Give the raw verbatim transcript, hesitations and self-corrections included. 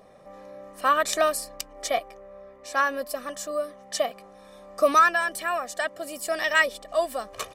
Fahrradschloss, check. Stahlmütze, Handschuhe, check. Commander an Tower, Startposition erreicht, over.